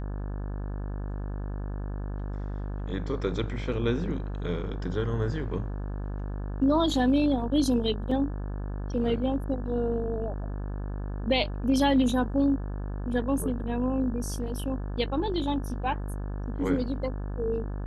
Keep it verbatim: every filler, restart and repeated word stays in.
Et toi, t'as déjà pu faire l'Asie ou... euh, t'es déjà allé en Asie ou pas? Non, jamais. En vrai, j'aimerais bien. J'aimerais bien faire. euh, Ben, déjà, le Japon. Le Japon, Ouais. c'est vraiment une destination. Il y a pas mal de gens qui partent. Du coup, je Ouais. me dis peut-être que